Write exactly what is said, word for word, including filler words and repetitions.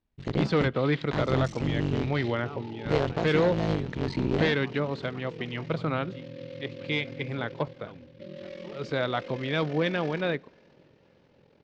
Y sobre todo disfrutar de la comida, que es muy buena comida. Pero, pero yo, o sea, mi opinión personal es que es en la costa. O sea, la comida buena, buena de